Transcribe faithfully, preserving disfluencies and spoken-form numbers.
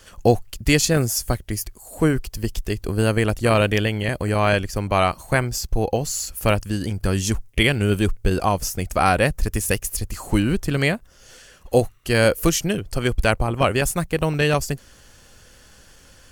Och det känns faktiskt sjukt viktigt och vi har velat göra det länge och jag är liksom bara skäms på oss för att vi inte har gjort det. Nu är vi uppe i avsnitt, vad är det? trettiosex trettiosju till och med. Och eh, först nu tar vi upp det här på allvar. Vi har snackat om det i avsnitt.